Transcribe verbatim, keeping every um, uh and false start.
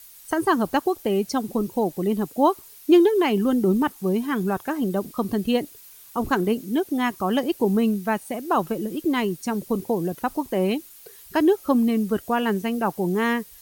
sẵn sàng hợp tác quốc tế trong khuôn khổ của Liên Hợp Quốc, nhưng nước này luôn đối mặt với hàng loạt các hành động không thân thiện. Ông khẳng định nước Nga có lợi ích của mình và sẽ bảo vệ lợi ích này trong khuôn khổ luật pháp quốc tế. Các nước không nên vượt qua làn ranh đỏ của Nga,